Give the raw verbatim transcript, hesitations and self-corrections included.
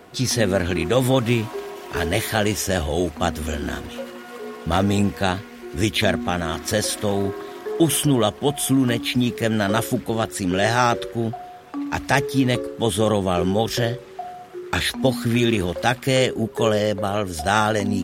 Ti se vrhli do vody a nechali se houpat vlnami. Maminka, vyčerpaná cestou, usnula pod slunečníkem na nafukovacím lehátku a tatínek pozoroval moře, až po chvíli ho také ukolébal vzdálený